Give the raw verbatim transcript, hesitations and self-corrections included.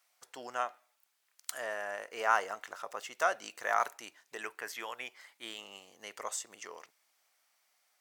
fortuna eh, e hai anche la capacità di crearti delle occasioni in, nei prossimi giorni.